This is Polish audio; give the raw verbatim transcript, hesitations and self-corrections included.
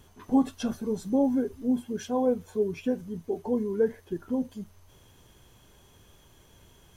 "Podczas rozmowy usłyszałem w sąsiednim pokoju lekkie kroki."